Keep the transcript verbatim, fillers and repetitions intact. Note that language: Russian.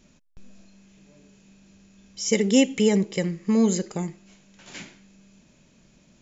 сергей пенкин музыка